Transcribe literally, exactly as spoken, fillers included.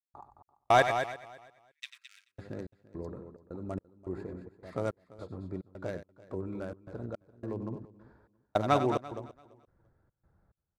അത് മണിക്കൂർ വിഷയം പിന്നെ തൊഴിലില്ല ഇത്തരം കാര്യങ്ങളൊന്നും ഭരണകൂടം